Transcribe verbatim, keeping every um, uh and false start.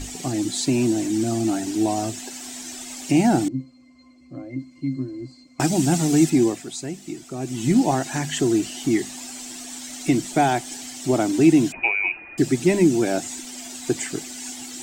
I am seen, I am known, I am loved. And, right, Hebrews, I will never leave you or forsake you. God, you are actually here. In fact, what I'm leading, you're beginning with the truth.